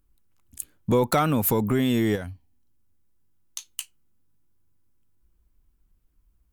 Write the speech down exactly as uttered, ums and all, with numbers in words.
Volcano for green area.